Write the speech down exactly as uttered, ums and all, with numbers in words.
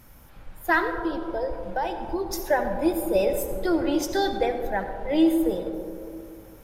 Some people buy goods from these sales to restore them from resale.